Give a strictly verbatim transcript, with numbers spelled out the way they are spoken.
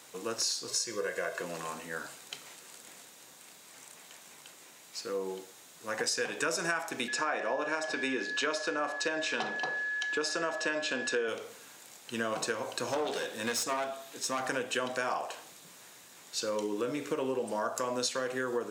But let's let's see what I got going on here. So, like I said, it doesn't have to be tight. All it has to be is just enough tension, just enough tension to, you know, to to hold it, and it's not it's not going to jump out. So let me put a little mark on this right here where the